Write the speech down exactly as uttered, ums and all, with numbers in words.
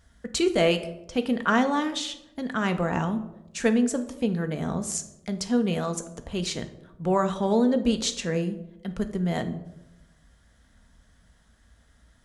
For toothache, take an eyelash, an eyebrow, trimmings of the fingernails, and toenails of the patient. Bore a hole in a beech tree and put them in.